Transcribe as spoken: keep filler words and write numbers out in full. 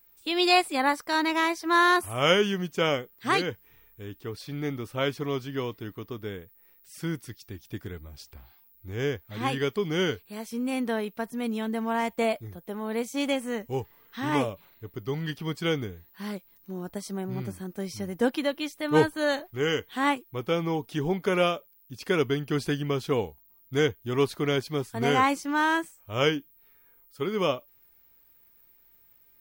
ゆみです。よろしくお願いします。はい、ゆみちゃん、はい、ねえー、今日新年度最初の授業ということでスーツ着てきてくれましたね。ありがとうね、はい、いや新年度一発目に呼んでもらえて、うん、とても嬉しいです。お、はい、今やっぱりどんげ気持ちなんね。はい、もう私も山本さんと一緒でドキドキしてます、うんね、はい、またあの基本から一から勉強していきましょうね。よろしくお願いしますね。お願いします。はい、それでは